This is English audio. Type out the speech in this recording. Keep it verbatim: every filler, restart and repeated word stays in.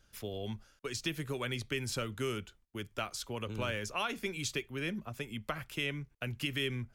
form, but it's difficult when he's been so good with that squad of mm. players. I think you stick with him. I think you back him and give him